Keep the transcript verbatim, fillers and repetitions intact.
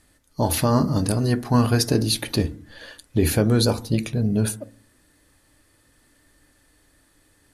Enfin, un dernier point reste à discuter: les fameux articles neuf A.